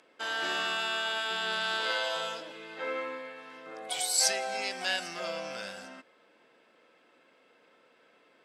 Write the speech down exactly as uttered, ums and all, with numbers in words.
Tu sais, même